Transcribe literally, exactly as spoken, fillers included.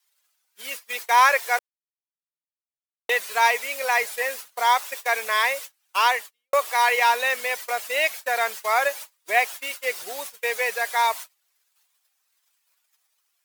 ई स्वीकार कर driving licence प्राप्त करनाय आरटीओ कार्यालय में प्रत्येक चरण पर व्यक्ति के घूस देवे जका